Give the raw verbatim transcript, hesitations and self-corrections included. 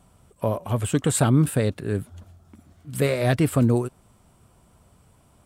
og har forsøgt at sammenfatte, hvad er det for noget?